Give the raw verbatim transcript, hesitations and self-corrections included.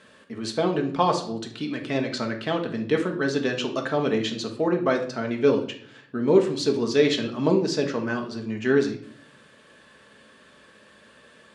It was found impossible to keep mechanics on account of indifferent residential accommodations afforded by the tiny village, remote from civilization among the central mountains of New Jersey.